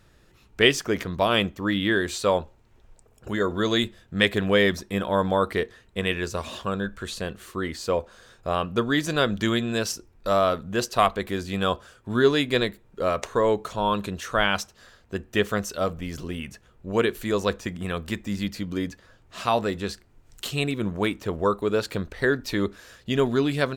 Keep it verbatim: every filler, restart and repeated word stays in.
basically combined three years. So we are really making waves in our market, and it is one hundred percent free. So um, the reason I'm doing this uh, this topic is, you know, really going to uh, pro, con, contrast the difference of these leads, what it feels like to, you know, get these YouTube leads, how they just can't even wait to work with us compared to, you know, really having